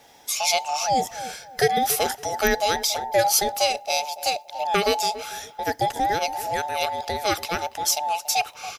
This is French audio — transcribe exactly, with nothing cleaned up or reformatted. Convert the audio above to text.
Si j'ai toujours comment faire pour garder une super santé et éviter les maladies, on va comprendre avec vous un meilleur montant vers que la réponse est multiple.